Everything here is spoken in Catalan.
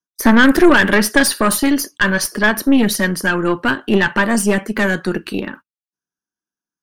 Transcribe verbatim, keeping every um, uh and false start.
Se n'han trobat restes fòssils en estrats miocens d'Europa i la part asiàtica de Turquia.